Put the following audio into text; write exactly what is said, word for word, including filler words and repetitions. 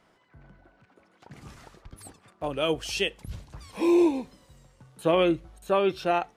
Oh no, shit. Sorry, sorry chat.